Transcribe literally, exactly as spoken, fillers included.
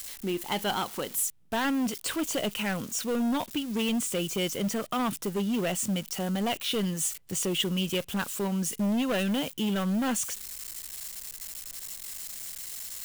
move ever upwards. Banned Twitter accounts will not be reinstated until after the U S midterm elections. The social media platform's new owner, Elon Musk,